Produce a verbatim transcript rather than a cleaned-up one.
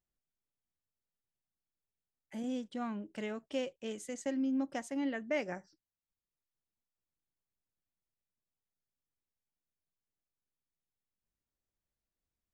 Eh, John, creo que ese es el mismo que hacen en Las Vegas.